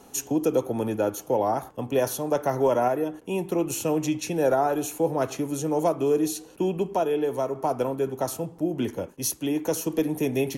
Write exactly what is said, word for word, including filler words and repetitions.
escuta da comunidade escolar, ampliação da carga horária e introdução de itinerários formativos inovadores, tudo para elevar o padrão da educação pública, explica a superintendente